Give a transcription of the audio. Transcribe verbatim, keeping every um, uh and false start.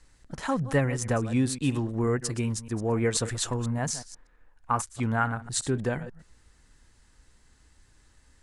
But how darest thou use evil words against the warriors of His Holiness? Asked Eunana, who stood there.